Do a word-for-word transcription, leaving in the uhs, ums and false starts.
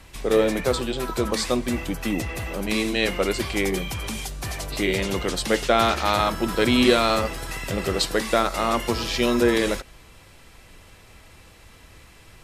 Pero en mi caso yo siento que es bastante intuitivo. A mí me parece que, que en lo que respecta a puntería, en lo que respecta a posición de la